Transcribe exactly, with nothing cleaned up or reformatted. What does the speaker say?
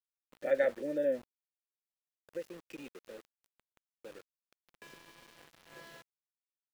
Vagabunda, né? Vai ser incrível, cara.